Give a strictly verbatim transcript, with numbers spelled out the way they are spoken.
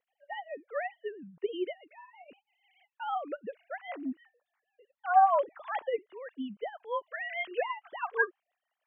that aggressive beta guy. Oh, but the friend. Oh, classic dorky devil friend. Yes, that was